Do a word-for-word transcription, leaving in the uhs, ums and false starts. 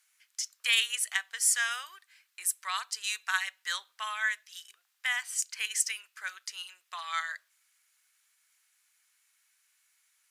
Today's episode is brought to you by Built Bar, the best tasting protein bar.